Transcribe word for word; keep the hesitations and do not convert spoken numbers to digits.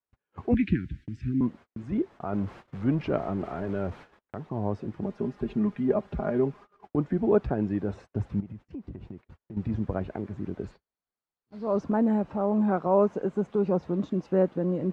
Umgekehrt, was haben Sie an Wünsche an eine Krankenhausinformationstechnologieabteilung und wie beurteilen Sie, dass, dass die Medizintechnik in diesem Bereich angesiedelt ist? Also aus meiner Erfahrung heraus ist es durchaus wünschenswert, wenn die